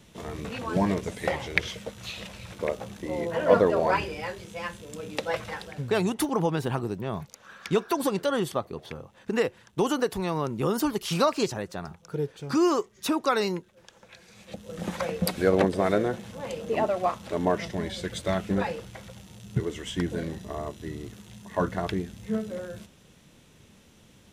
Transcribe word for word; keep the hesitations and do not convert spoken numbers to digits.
on one of the pages, but the other one. 그냥 유튜브로 보면서 하거든요. 역동성이 떨어질 수밖에 없어요. 근데 노 전 대통령은 연설도 기가 막히게 잘했잖아. 그랬죠. 그 체육관에 The other one's not in there? The other what? The March twenty-sixth document. Right. It was received in uh, the hard copy.